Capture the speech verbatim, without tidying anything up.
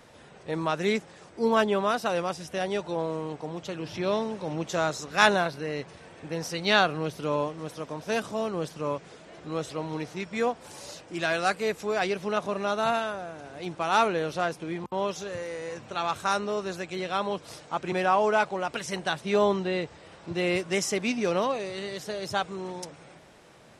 en Madrid. Un año más, además este año con, con mucha ilusión, con muchas ganas de, de enseñar nuestro, nuestro concejo, nuestro, nuestro municipio. Y la verdad que fue ayer fue una jornada imparable, o sea, estuvimos eh, trabajando desde que llegamos a primera hora con la presentación de, de, de ese vídeo, ¿no? Esa, esa